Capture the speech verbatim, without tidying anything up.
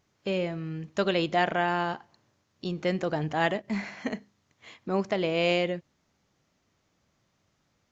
Em, toco la guitarra, intento cantar, me gusta leer.